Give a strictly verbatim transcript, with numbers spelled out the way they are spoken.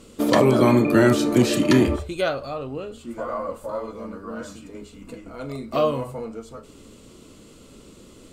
Followers on the gram, she think she eat. He got all the what? She got all the followers on the gram, she think she eat. I need to get oh. my phone just like